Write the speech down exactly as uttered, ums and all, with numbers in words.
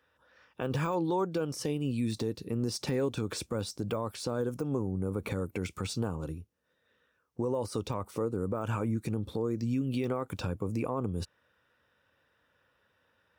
and how Lord Dunsany used it in this tale to express the dark side of the moon of a character's personality. We'll also talk further about how you can employ the Jungian archetype of the animus